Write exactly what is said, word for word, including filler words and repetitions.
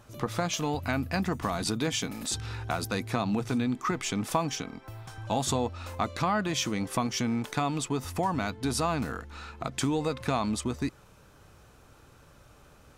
Professional and Enterprise editions, as they come with an encryption function. Also, a card issuing function comes with Format Designer, a tool that comes with the